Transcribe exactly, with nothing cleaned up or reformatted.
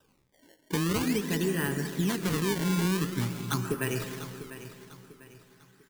Con nombre y calidad no perdido nunca, aunque parezca.